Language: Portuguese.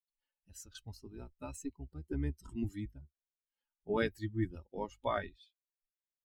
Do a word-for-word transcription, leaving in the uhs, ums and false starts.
essa responsabilidade está a ser completamente removida ou é atribuída aos pais